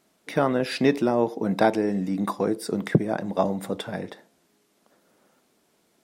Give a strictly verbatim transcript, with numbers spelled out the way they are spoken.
Kerne, Schnittlauch und Datteln liegen kreuz und quer im Raum verteilt.